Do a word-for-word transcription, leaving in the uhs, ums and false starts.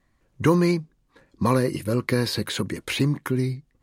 Domy, malé i velké, se k sobě přimkly,